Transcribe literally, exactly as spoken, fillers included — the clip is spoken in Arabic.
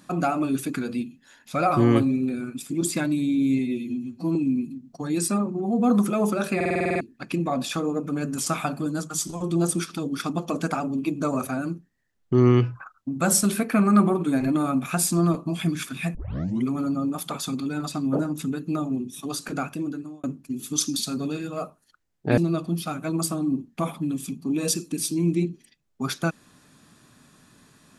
حد عمل الفكرة دي. فلا هو امم. ال- الفلوس يعني يكون كويسة، وهو برضه في الأول وفي الآخر يعني أكيد بعد الشر وربنا يدي الصحة لكل الناس، بس برضه الناس مش هت- مش هتبطل تتعب وتجيب دواء، فاهم؟ امم. بس الفكرة إن أنا برضه يعني أنا بحس إن أنا طموحي مش في الحتة اللي هو إن أنا أفتح صيدلية مثلا وأنام في بيتنا وخلاص كده أعتمد إن هو الفلوس من الصيدلية، لا. إن أنا أكون شغال مثلا طحن في الكلية ست سنين دي وأشتغل